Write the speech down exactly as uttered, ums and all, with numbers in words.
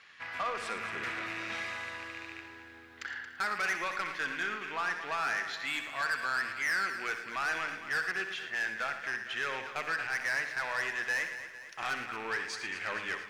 Oh, so clear. Hi, everybody. Welcome to New Life Live. Steve Arterburn here with Milan Jurkovic and Doctor Jill Hubbard. Hi, guys. How are you today? I'm great, Steve. How are you?